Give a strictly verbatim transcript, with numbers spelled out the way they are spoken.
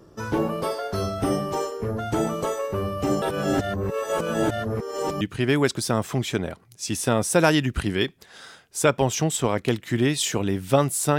Du privé ou est-ce que c'est un fonctionnaire ? Si c'est un salarié du privé, sa pension sera calculée sur les vingt-cinq